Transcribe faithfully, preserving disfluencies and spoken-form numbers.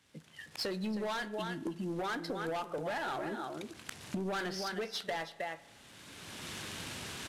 So you so want, you want if you want to want walk, to walk around, around, you want to switch back back.